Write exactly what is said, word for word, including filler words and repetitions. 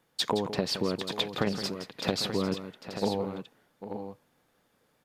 score test word to print test word or